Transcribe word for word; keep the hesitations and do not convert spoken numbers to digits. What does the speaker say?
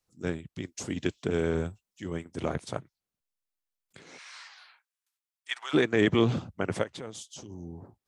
they've been treated uh, during the lifetime. It will enable manufacturers to